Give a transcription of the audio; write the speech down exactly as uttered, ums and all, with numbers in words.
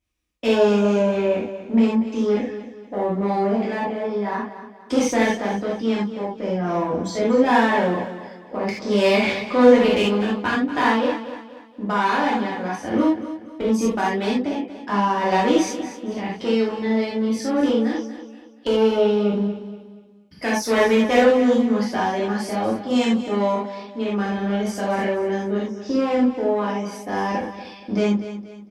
eh, mentir o no ver la realidad que estar tanto tiempo pegado a un celular o cualquier cosa que tenga una pantalla va a dañar la salud, principalmente a la vista. Mira que una de mis sobrinas, em, casualmente lo mismo, estaba demasiado tiempo, mi hermana no le estaba regulando el tiempo a estar dentro